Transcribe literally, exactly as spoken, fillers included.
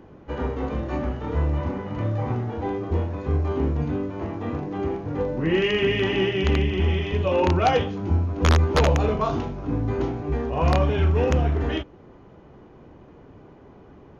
Wheel, all right. Oh, hello, Ma. Oh, they roll like a big.